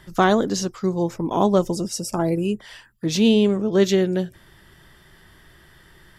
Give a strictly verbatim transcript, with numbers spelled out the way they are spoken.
violent disapproval from all levels of society, regime, religion,